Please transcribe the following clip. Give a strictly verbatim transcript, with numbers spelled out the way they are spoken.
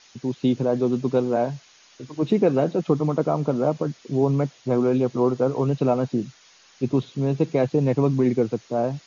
तू सीख रहा है, जो जो तू कर रहा है, तो तू कुछ ही कर रहा है, चाहे छोटा मोटा काम कर रहा है, बट वो उनमें रेगुलरली अपलोड कर, उन्हें चलाना चाहिए कि तू उसमें से कैसे नेटवर्क बिल्ड कर सकता है,